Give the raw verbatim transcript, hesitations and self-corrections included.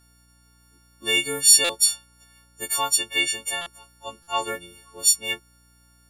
Later built. The concentration camp on Alderney was near